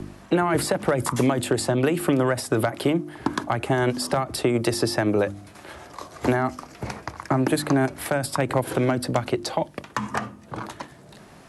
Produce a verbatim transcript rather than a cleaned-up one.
Now I've separated the motor assembly from the rest of the vacuum, I can start to disassemble it. Now, I'm just going to first take off the motor bucket top.